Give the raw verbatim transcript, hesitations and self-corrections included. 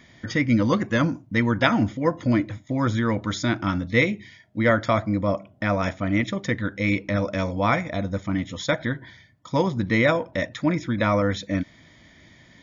Taking a look at them, they were down four point four zero percent on the day. We are talking about Ally Financial, ticker A L L Y, out of the financial sector. Closed the day out at twenty-three dollars and